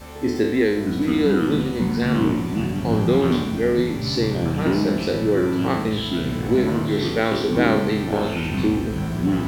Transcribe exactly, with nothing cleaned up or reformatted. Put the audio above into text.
is to be a real living example on those very same concepts that you are talking with your spouse about, maybe one, two,